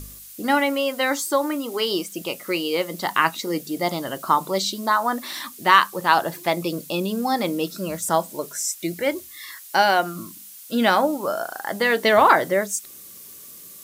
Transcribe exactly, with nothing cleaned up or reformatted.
You know what I mean? There are so many ways to get creative and to actually do that and accomplishing that one, that without offending anyone and making yourself look stupid. Um, you know, uh, there there are. There's